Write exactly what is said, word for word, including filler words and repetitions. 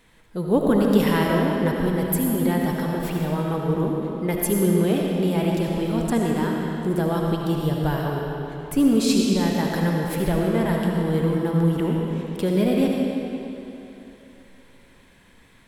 Gũkũ nĩ kĩharo na kwĩna timu irathaka mũbira wa magũrũ na timu ĩmwe nĩ yarĩkia kwĩhotanĩra thutha wa kũingĩria mbaũ. Timu ici irathaka na mũbira wĩna rangi mwerũ na mũirũ, kĩonereria